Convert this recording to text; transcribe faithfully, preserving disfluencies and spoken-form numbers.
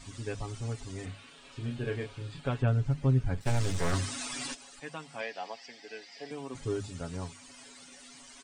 이십일 방송을 통해 주민들에게 공시까지 하는 사건이 발생하는 건 해당 가해 남학생들은 세 명으로 보여진다며